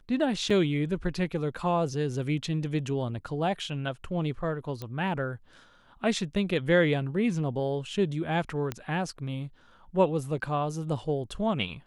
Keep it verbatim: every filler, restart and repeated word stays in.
Did I show you the particular causes of each individual in a collection of twenty particles of matter, I should think it very unreasonable should you afterwards ask me what was the cause of the whole twenty.